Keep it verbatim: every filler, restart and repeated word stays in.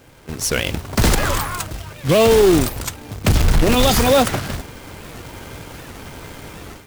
Serene. Whoa! One on the left, on the left!